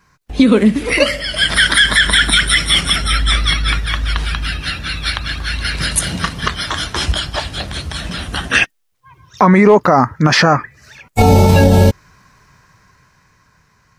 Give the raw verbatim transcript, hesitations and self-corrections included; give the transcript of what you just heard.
有人。अमीरों का नशा।